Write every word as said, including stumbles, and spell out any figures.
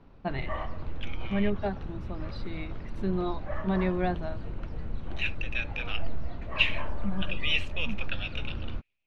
だね。マリオカートもそうだし、普通のマリオブラザーズ。やってたやってた。あと Wii スポーツとかもやってた。